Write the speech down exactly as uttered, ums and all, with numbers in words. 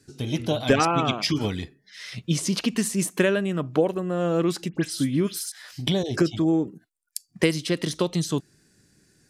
Сателита, а да. не сме ги чували. И всичките са изстреляни на борда на руските Союз, Гледайте. Като тези четиристотин са от